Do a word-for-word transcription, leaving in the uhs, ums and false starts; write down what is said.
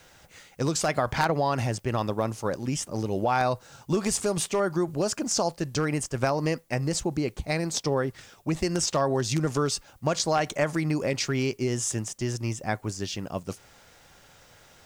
It looks like our Padawan has been on the run for at least a little while. Lucasfilm Story Group was consulted during its development, and this will be a canon story within the Star Wars universe, much like every new entry is since Disney's acquisition of the